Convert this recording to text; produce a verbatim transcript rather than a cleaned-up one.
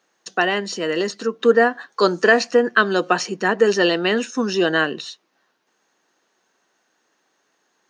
La transparència de l'estructura contrasten amb l'opacitat dels elements funcionals.